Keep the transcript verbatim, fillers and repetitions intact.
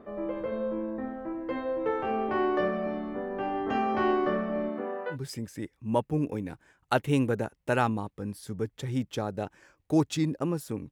ꯁꯤꯡꯁꯤ ꯃꯄꯨꯡ ꯑꯣꯏꯅ ꯑꯊꯦꯡꯕꯗ ꯇꯔꯥꯃꯥꯄꯟ ꯁꯨꯕ ꯆꯍꯤꯆꯥꯗ ꯀꯣꯆꯤꯟ ꯑꯃꯁꯨꯡ